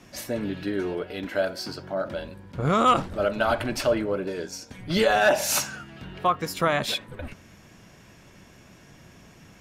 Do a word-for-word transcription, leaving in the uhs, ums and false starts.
thing to do in Travis's apartment, Ugh. but I'm not going to tell you what it is. Yes! Fuck this trash.